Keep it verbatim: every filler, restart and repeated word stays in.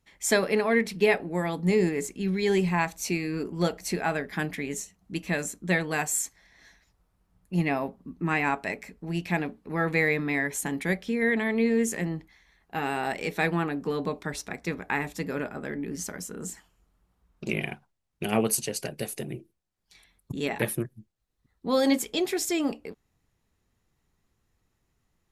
So in order to get world news, you really have to look to other countries because they're less, you know, myopic. We kind of, we're very Americentric here in our news. And uh, if I want a global perspective, I have to go to other news sources. Yeah. No, I would suggest that definitely. Yeah. Definitely. Well, and it's interesting.